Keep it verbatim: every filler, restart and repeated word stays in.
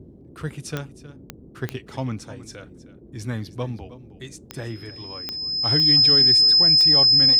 cricketer, cricket commentator. His name's Bumble. It's David Lloyd. I hope you enjoy this twenty odd minute